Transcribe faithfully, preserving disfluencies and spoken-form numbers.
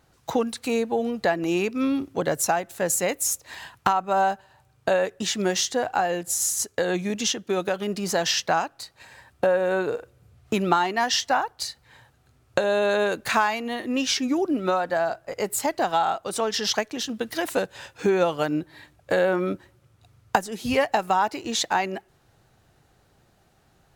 Kundgebung daneben oder zeitversetzt, aber äh, ich möchte als äh, jüdische Bürgerin dieser Stadt äh, in meiner Stadt äh, keine, nicht Judenmörder et cetera, solche schrecklichen Begriffe hören. Ähm, also hier erwarte ich einen